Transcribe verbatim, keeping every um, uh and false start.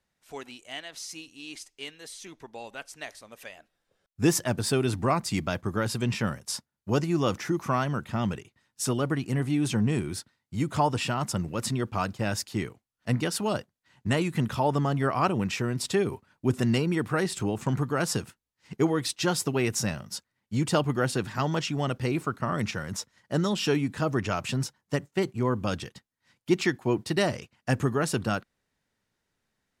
for the N F C East in the Super Bowl. That's next on The Fan. This episode is brought to you by Progressive Insurance. Whether you love true crime or comedy, celebrity interviews or news, you call the shots on what's in your podcast queue. And guess what? Now you can call them on your auto insurance too with the Name Your Price tool from Progressive. It works just the way it sounds. You tell Progressive how much you want to pay for car insurance, and they'll show you coverage options that fit your budget. Get your quote today at progressive dot com.